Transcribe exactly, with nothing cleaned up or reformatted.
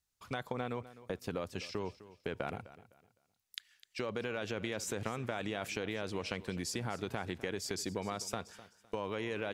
نکنن و اطلاعاتش رو ببرن. جابر رجبی از تهران و علی افشاری از واشنگتن دی سی هر دو تحلیلگر سیاسی با ما هستند. با آقای